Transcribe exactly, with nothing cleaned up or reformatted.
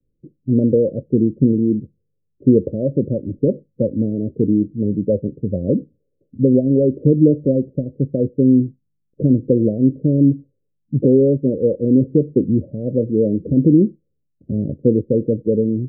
member equity can lead to a powerful partnership that non-equity maybe doesn't provide. The wrong way could look like sacrificing kind of the long-term goals or, or ownership that you have of your own company uh, for the sake of getting